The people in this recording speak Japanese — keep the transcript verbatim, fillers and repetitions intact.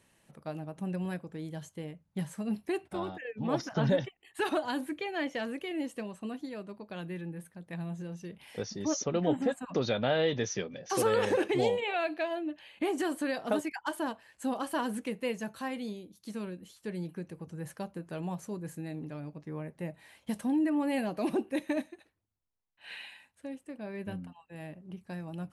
とか、なんかとんでもないこと言い出して、いや、そのペットホテあル、まもうず預け、それ、そう、預けないし、預けにしてもその費用どこから出るんですかって話だし。私、ほそれもうペッそうそうそう。トじゃないですよね。あ、それ、そう、意も味わかんない。え、じゃあそれ、う、か、私が朝、そう、朝預けて、じゃあ帰りに引き取る、引き取りに行くってことですかって言ったら、まあそうですね、みたいなこと言われて、いや、とんでもねえなと思ってそういう人が上だったのうん。で、理解はなく